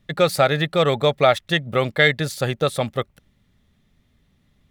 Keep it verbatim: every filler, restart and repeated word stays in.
ଏକ ଶାରୀରିକ ରୋଗ ପ୍ଲାଷ୍ଟିକ୍ ବ୍ରୋଙ୍କାଇଟିସ୍ ସହିତ ସମ୍ପୃକ୍ତ।